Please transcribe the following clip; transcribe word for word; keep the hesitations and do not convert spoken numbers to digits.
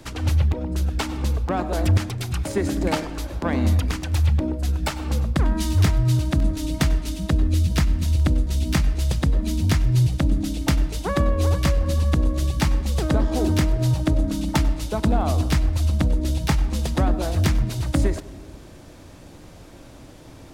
brother, sister, friend. The hope, the love, brother, sister.